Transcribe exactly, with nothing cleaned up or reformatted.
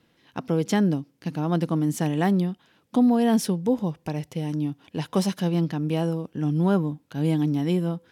aprovechando que acabamos de comenzar el año, cómo eran sus bujos para este año, las cosas que habían cambiado, lo nuevo que habían añadido,